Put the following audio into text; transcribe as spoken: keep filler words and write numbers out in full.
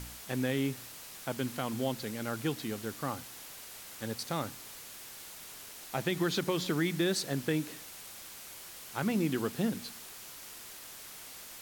and they have been found wanting and are guilty of their crime. And it's time. I think we're supposed to read this and think, I may need to repent.